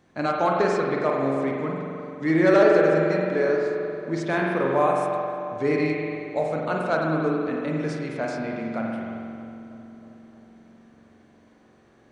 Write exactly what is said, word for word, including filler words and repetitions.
and our contests have become more frequent, we realize that as Indian players, we stand for a vast, varied, often unfathomable and endlessly fascinating country.